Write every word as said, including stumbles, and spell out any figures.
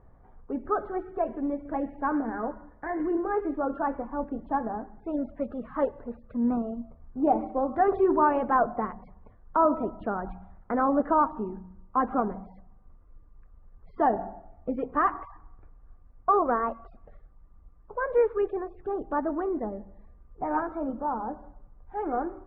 We've got to escape from this place somehow, and we might as well try to help each other. Seems pretty hopeless to me. Yes, well, don't you worry about that. I'll take charge, and I'll look after you, I promise. So, is it packed? All right. I wonder if we can escape by the window. There aren't any bars. Hang on.